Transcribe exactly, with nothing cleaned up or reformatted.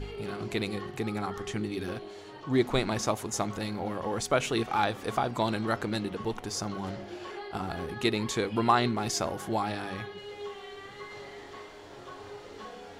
you know, getting a, getting an opportunity to reacquaint myself with something, or, or especially if I've if I've gone and recommended a book to someone, uh, getting to remind myself why I